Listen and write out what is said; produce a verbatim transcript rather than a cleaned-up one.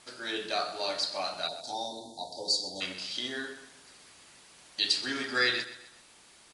grid dot blogspot dot com. I'll post the link here. It's really great.